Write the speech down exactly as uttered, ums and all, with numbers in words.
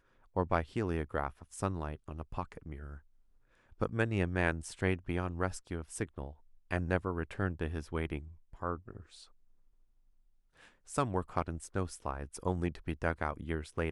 or by heliograph of sunlight on a pocket mirror. But many a man strayed beyond rescue of signal and never returned to his waiting partners. Some were caught in snowslides only to be dug out years later.